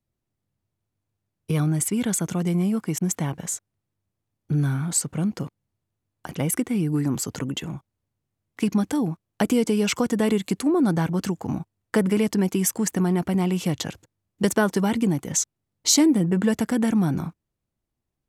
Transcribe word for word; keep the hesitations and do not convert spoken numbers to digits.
Jaunas vyras atrodė ne juokais nustebęs. Na, suprantu. Atleiskite, jeigu jums sutrukdžiau. Kaip matau, atėjote ieškoti dar ir kitų mano darbo trūkumų, kad galėtumėte įskųsti mane panelei Hedžard. Bet veltui varginatės. Šiandien biblioteka dar mano.